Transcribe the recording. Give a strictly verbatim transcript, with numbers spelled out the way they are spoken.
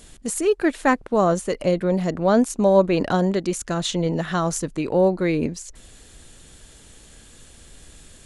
The secret fact was that Edwin had once more been under discussion in the house of the Orgreaves.